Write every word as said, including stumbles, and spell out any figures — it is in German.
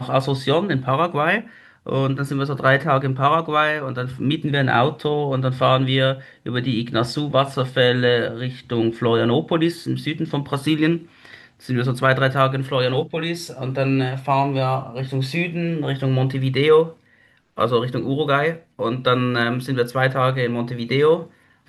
Asunción in Paraguay. Und dann sind wir so drei Tage in Paraguay und dann mieten wir ein Auto und dann fahren wir über die Iguazu-Wasserfälle Richtung Florianópolis im Süden von Brasilien. Sind wir so zwei, drei Tage in Florianópolis und dann äh, fahren wir Richtung Süden, Richtung Montevideo, also Richtung Uruguay. Und dann ähm, sind wir zwei Tage in Montevideo,